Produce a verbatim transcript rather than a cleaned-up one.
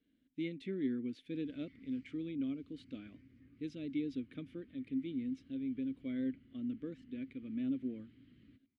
The interior was fitted up in a truly nautical style, his ideas of comfort and convenience having been acquired on the berth deck of a man-of-war.